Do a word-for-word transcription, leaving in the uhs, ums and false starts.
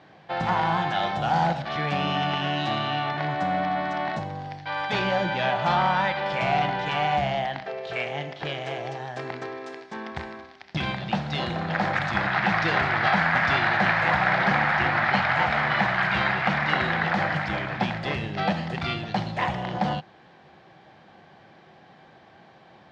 on a love dream. Feel your heart can, can, can, can. Doodly-doo, doodly-doo, doodly-doo, doodly-doo, doodly-doo, doodly-doo, doodly-doo.